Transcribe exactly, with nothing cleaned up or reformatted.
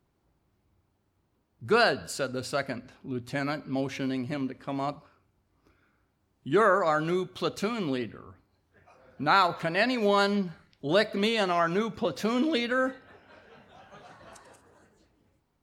"Good," said the second lieutenant, motioning him to come up. "You're our new platoon leader. Now, can anyone lick me and our new platoon leader?"